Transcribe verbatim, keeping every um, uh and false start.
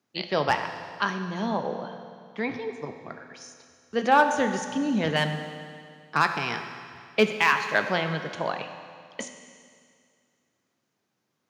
You feel bad. I know. Drinking's the worst. The dogs are just, can you hear them? I can't. It's Astra playing with a toy.